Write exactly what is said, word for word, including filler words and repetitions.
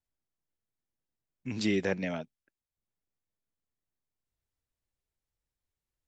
जी धन्यवाद।